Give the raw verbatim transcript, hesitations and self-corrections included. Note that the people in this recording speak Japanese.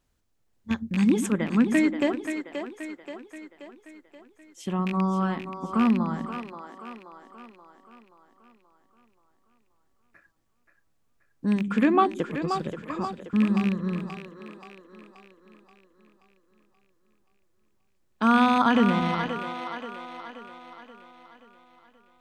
な、何それ、もう一回言って。知らない。わかんない。うん、車ってことそれか。うんうんうん。あー、あるね。